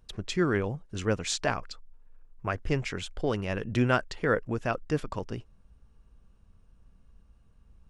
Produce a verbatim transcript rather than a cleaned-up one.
Its material is rather stout. My pincers pulling at it do not tear it without difficulty.